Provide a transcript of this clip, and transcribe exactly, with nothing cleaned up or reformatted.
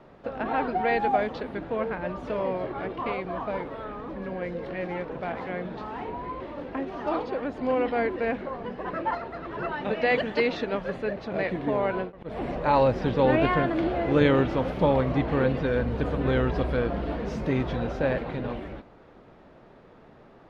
I hadn't read about it beforehand, so I came without knowing any of the background. I thought it was more about the the degradation of this internet porn. Alice, there's all different layers of falling deeper into and different layers of a stage and a set, kind of.